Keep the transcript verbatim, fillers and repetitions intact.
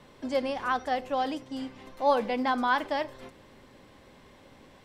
जने आकर ट्रॉली की ओर डंडा मारकर